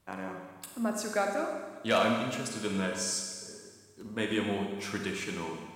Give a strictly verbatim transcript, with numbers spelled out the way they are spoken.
Anna? Matsukato? Yeah, I'm interested in this, maybe a more traditional